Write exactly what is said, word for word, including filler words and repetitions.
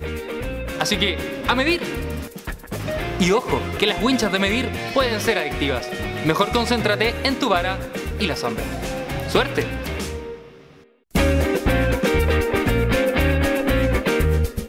Así que, ¡a medir! Y ojo, que las winchas de medir pueden ser adictivas. Mejor concéntrate en tu vara y la sombra. ¡Suerte!